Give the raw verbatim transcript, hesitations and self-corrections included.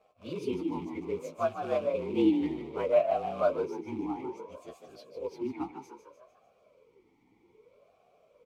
Easy to use but when they leave by their own mothers and wives and sisters or sweethearts.